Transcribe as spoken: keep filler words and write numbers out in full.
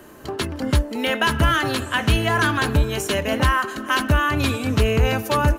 Nebakani adiyara mamiye sebela akani me for